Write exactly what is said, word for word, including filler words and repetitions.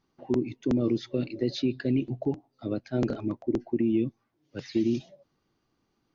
Amakuru ituma ruswa idacika ni uko abatanga amakuru kuri yo batiri